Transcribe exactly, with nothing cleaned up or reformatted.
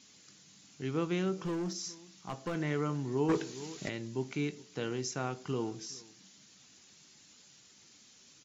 Rivervale Close, Upper Neram Road and Bukit Teresa Close.